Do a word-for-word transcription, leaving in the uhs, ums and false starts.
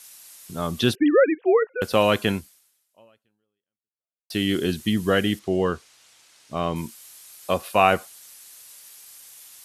Um, just be ready for it. That's all I can. All I can really to you is be ready for um, a five